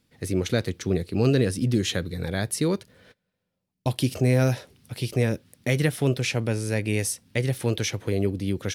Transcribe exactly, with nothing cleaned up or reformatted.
ez így most lehet, hogy csúnya kimondani, az idősebb generációt, akiknél, akiknél egyre fontosabb ez az egész, egyre fontosabb, hogy a nyugdíjukra